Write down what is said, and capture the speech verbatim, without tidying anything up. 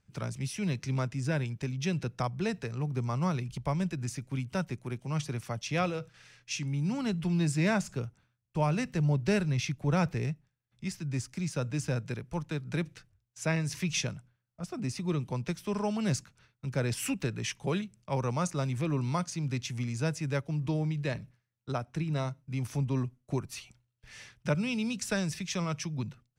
Transmisiune, climatizare inteligentă, tablete în loc de manuale, echipamente de securitate cu recunoaștere facială și minune dumnezeiască, toalete moderne și curate, este descris adesea de reporteri drept science fiction. Asta, desigur, în contextul românesc, în care sute de școli au rămas la nivelul maxim de civilizație de acum două mii de ani, latrina din fundul curții. Dar nu e nimic science fiction la ciugud.